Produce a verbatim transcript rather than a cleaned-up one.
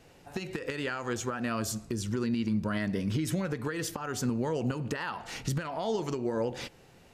I think that Eddie Alvarez right now is, is really needing branding. He's one of the greatest fighters in the world, no doubt. He's been all over the world.